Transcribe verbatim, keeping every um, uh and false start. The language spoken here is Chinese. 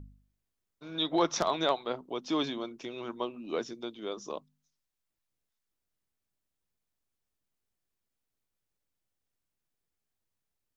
你给我讲讲呗，我就喜欢听什么恶心的角色。